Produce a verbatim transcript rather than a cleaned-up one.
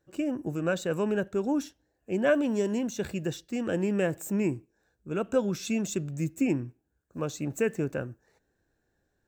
ובמה שיבוא מן הפירוש, אינם עניינים שחידשתים אני מעצמי, ולא פירושים שבדיתים, כלומר שהמצאתי אותם.